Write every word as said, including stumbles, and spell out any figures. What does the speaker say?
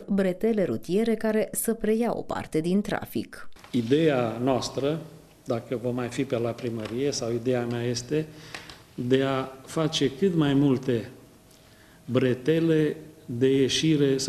bretele rutiere care să preia o parte din trafic. Ideea noastră, dacă vom mai fi pe la primărie, sau ideea mea este de a face cât mai multe bretele de ieșire